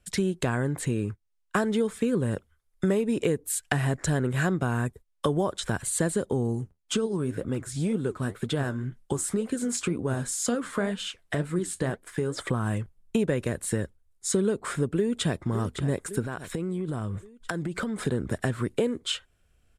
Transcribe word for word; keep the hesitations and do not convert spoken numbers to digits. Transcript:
guarantee. And you'll feel it. Maybe it's a head-turning handbag, a watch that says it all, jewelry that makes you look like the gem, or sneakers and streetwear so fresh, every step feels fly. eBay gets it. So look for the blue check mark blue check, next to that check. thing you love and be confident that every inch,